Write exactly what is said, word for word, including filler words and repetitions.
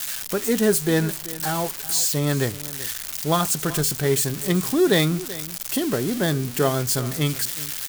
But it has been outstanding. Lots of participation, including Kimbra. You've been drawing some ink